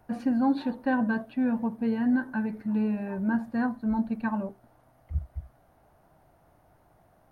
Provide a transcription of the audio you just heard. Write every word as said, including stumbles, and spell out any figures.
La saison sur terre battue européenne avec les Masters de Monte-Carlo.